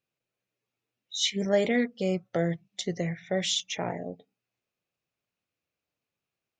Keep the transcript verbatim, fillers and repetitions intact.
She later gave birth to their first child.